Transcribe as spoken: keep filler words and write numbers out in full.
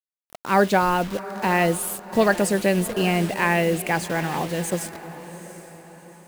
our job as colorectal surgeons and as gastroenterologists